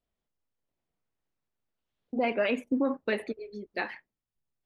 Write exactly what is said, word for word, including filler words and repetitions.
D'accord, explique-moi pourquoi est-ce qu'il est bizarre.